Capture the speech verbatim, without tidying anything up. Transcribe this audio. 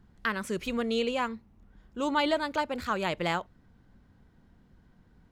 อ่านหนังสือพิมพ์วันนี้หรือยังรู้ไหมเรื่องนั้นใกล้เป็นข่าวใหญ่ไปแล้ว